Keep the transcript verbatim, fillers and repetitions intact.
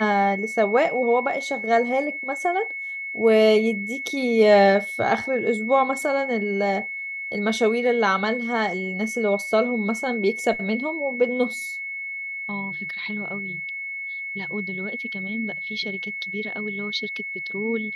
آه، لسواق وهو بقى يشغلها لك مثلا، ويديكي آه، في آخر الأسبوع مثلا ال- المشاوير اللي عملها، الناس اللي وصلهم مثلا بيكسب منهم وبالنص. اه، فكرة حلوة قوي. لا، ودلوقتي كمان بقى في شركات كبيرة قوي اللي هو شركة بترول